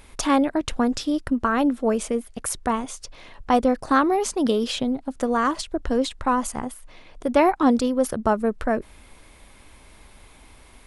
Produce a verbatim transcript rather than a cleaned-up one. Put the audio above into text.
ten or twenty combined voices expressed by their clamorous negation of the last proposed process that their Undie was above reproach.